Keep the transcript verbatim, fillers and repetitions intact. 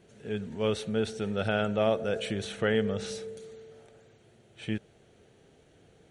It was missed in the handout that she's famous. She's